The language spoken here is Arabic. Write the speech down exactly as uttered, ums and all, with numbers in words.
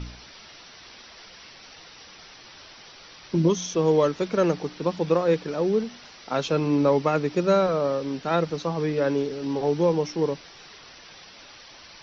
بص، هو الفكرة أنا كنت باخد رأيك الأول عشان لو بعد كده، أنت عارف يا صاحبي يعني الموضوع مشورة.